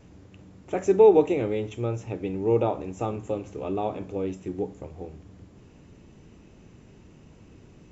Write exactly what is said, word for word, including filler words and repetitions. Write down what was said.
flexible working arrangements have been rolled out in some firms to allow employees to work from home